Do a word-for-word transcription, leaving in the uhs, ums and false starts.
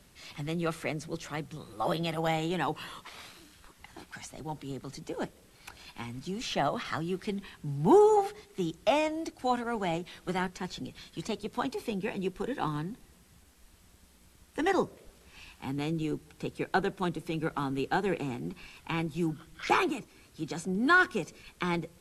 And then your friends will try blowing it away, you know. Of course, they won't be able to do it. And you show how you can move the end quarter away without touching it. You take your pointer finger and you put it on the middle. And then you take your other pointer finger on the other end and you bang it. You just knock it, and